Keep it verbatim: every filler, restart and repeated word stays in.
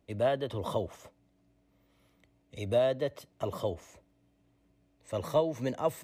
عبادة الخوف، عبادة الخوف. فالخوف من أف